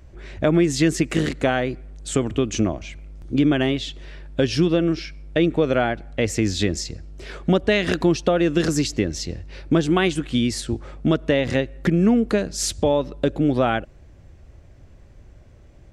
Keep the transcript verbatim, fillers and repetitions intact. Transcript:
É uma exigência que recai sobre todos nós. Guimarães ajuda-nos a enquadrar essa exigência. Uma terra com história de resistência, mas mais do que isso, uma terra que nunca se pode acomodar